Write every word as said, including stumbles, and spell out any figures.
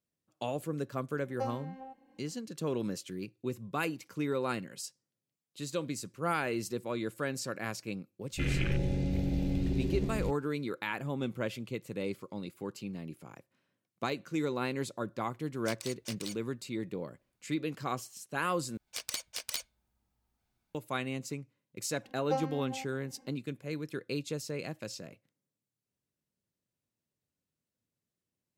all from the comfort of your home, isn't a total mystery with Byte clear aligners. Just don't be surprised if all your friends start asking, what's your secret? Begin by ordering your at-home impression kit today for only fourteen ninety-five. Byte clear aligners are doctor-directed and delivered to your door. Treatment costs thousands. Financing, accept eligible insurance, and you can pay with your H S A F S A.